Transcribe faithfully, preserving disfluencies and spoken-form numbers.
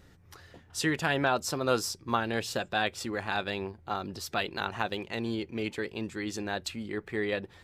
So you're talking about some of those minor setbacks you were having um, despite not having any major injuries in that two-year period.